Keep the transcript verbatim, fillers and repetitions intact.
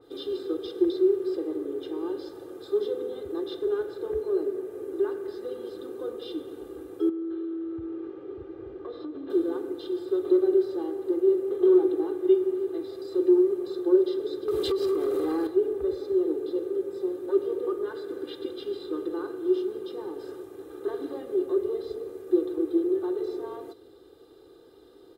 Číslo čtyři, severní část, služebně na čtrnáctou kolej. Vlak své jízdu končí. Osobní vlak číslo devadesát devět nula dva S sedm společnosti České dráhy ve směru Řepnice odjede od nástupiště číslo dva jižní část. Pravidelný odjezd pět hodin padesát